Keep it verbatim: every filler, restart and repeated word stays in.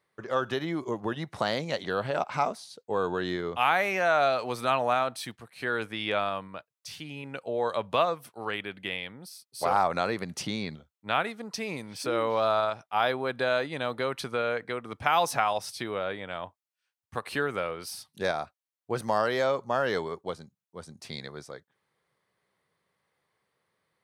Or did you? Or were you playing at your house, or were you? I uh, was not allowed to procure the um, teen or above rated games. So wow, not even teen. Not even teen. So uh, I would, uh, you know, go to the go to the pal's house to, uh, you know, procure those. Yeah. Was Mario? Mario wasn't wasn't teen. It was like